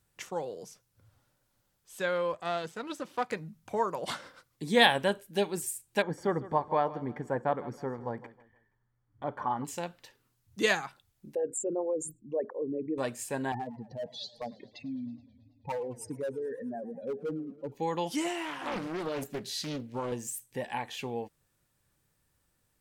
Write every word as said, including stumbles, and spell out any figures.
trolls. So, uh, send us a fucking portal. Yeah, that that was that was sort of buck wild to me because I thought it was sort of like a concept. Yeah. That Senna was like, or maybe like Senna had to touch like two poles together and that would open a portal. Yeah. I didn't realize that she was the actual